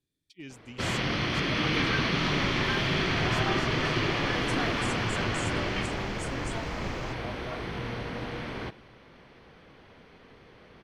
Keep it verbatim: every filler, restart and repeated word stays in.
Is the